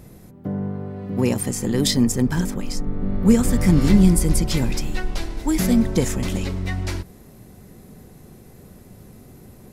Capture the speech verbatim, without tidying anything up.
We offer solutions and pathways. We offer convenience and security. We think differently.